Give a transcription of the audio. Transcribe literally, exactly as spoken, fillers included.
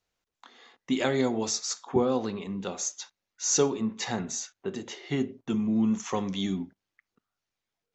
The area was swirling in dust, so intense that it hid the moon from view.